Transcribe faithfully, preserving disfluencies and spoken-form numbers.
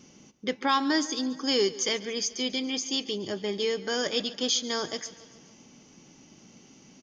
The promise includes every student receiving a valuable educational experience.